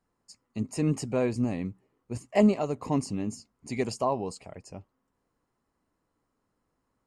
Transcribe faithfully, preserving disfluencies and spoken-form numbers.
in Tim Tebow's name with any other consonants to get a Star Wars character.